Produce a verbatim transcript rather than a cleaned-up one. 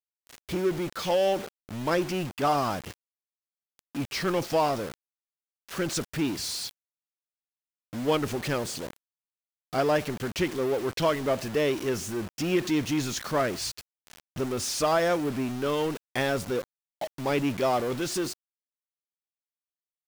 He would be called Mighty God, Eternal Father, Prince of Peace, Wonderful Counselor. I like in particular what we're talking about today is the deity of Jesus Christ. The Messiah would be known as the Mighty God, or this is